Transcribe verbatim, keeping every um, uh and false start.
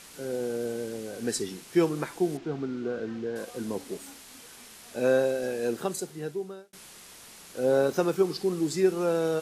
مساجين فيهم المحكوم وفيهم الموقوف. الخمسه في هذوما ثم فيهم شكون الوزير